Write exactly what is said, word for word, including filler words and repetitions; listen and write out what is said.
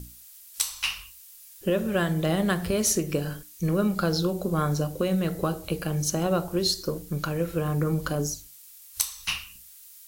Reverend Diana Kesiga niwe mukazi w'okubanza kwemekwa ekkanisa y'Abakristo nka Reverend omukazi.